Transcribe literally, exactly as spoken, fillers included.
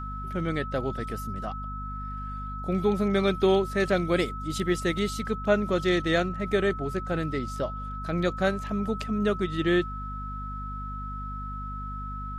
표명했다고 밝혔습니다. 공동성명은 또 새 장관이 이십일 세기 시급한 과제에 대한 해결을 모색하는 데 있어 강력한 삼국 협력 의지를